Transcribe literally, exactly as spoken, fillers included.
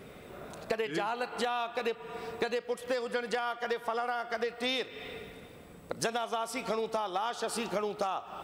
कदे जालत जा, कदे कदे पुठते हुजण जा, कदे फलाणा, कदे तीर। जनाज़ा असी खणूं था, लाश असी खणूं था।